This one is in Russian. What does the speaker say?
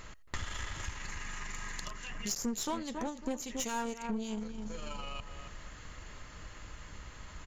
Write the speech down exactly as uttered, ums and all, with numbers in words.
Дистанционный пункт не отвечает мне.